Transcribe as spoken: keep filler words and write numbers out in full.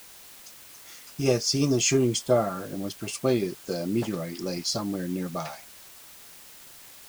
He had seen the shooting star and was persuaded the meteorite lay somewhere nearby.